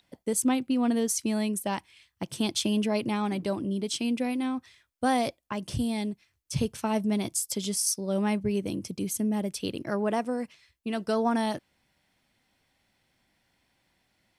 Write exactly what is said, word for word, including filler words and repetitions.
this might be one of those feelings that I can't change right now and I don't need to change right now, but I can take five minutes to just slow my breathing, to do some meditating or whatever, you know, go on a